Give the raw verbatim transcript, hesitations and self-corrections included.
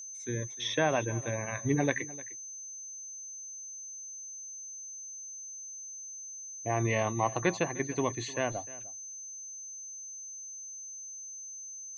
في في الشارع ده، انت مين قال لك؟ يعني ما اعتقدش الحاجات دي تبقى في الشارع.